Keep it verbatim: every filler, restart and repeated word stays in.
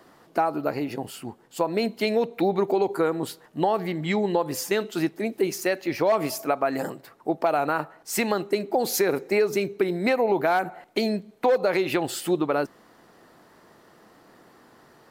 estado da região sul. Somente em outubro colocamos nove mil novecentos e trinta e sete jovens trabalhando. O Paraná se mantém com certeza em primeiro lugar em toda a região sul do Brasil.